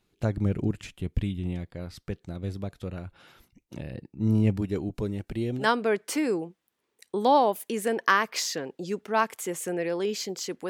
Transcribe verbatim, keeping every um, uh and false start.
takmer určite príde nejaká spätná väzba, ktorá nebude úplne príjemná. Number two, love is an action you practice in a relationship with